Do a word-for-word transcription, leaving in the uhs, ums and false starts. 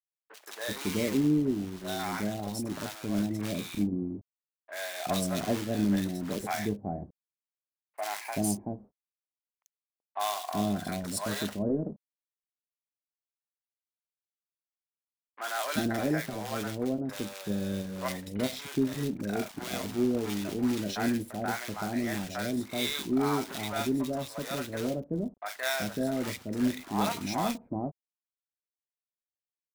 في ابتدائي. ابتدائي، ده وده عامل أصلًا عامل إن أنا أصلًا إن أنا دلوقتي دلوقتي آآ أصغر آآ أصغر من بقية من بقية الدفعة يعني. الدفعة يعني. فأنا فأنا حاسس حاسس آه، آه، آه، دخلت دخلت صغير. صغير. ما أنا هاقول ما لك أنا على هاقول لك حاجة، على هو أنا حاجة، هو أنا كنت كنت رُحت رُحت كيجي كيجي لقيت لقيت أبويا أبويا وأمي وأمي مش لاقينّي عارف مش عارف أتعامل مع أتعامل العيال مع مش العيال عارف مش عارف إيه، إيه، وقعدوني بقى قعّدوني بقى فترة فترة صغيرة كده، صغيرة كده، وبعد كده بعد كده دخلوني دخلوني ابتدائي، ما ابتدائي، ما أعرفش، ما أعرفش ما أعرفش